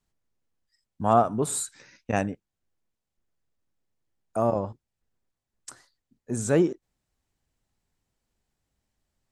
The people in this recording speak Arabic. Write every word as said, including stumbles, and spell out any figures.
ما بص يعني. اه. ازاي؟